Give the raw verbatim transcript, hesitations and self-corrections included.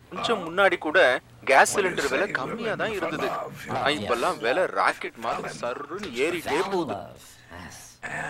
கொஞ்சம் முன்னாடி கூட கேஸ் சிலிண்டர் விலை கம்மியா தான் இருந்தது. இப்பெல்லாம் விலை ராக்கெட் மாதிரி சர்ருன்னு ஏறிட்டே போகுது.